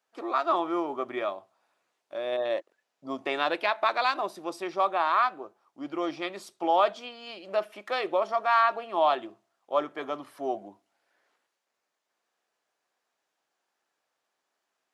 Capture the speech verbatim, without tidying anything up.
aquilo lá não, viu, Gabriel? É, não tem nada que apaga lá não. Se você joga água, o hidrogênio explode e ainda fica igual jogar água em óleo. Óleo pegando fogo.